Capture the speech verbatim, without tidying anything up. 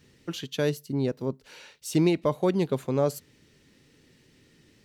большей части нет. Вот семей походников у нас